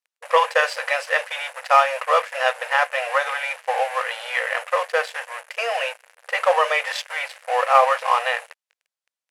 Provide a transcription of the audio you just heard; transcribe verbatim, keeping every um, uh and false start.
Protests against M P D brutality and corruption have been happening regularly for over a year, and protesters routinely take over major streets for hours on end.